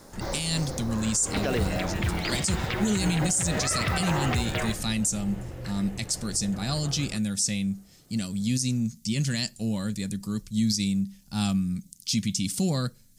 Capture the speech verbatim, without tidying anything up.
and the release of biology, right? So really, I mean, this isn't just like anyone. They, they find some um, experts in biology, and they're saying, you know, using the internet, or the other group using um, G P T four,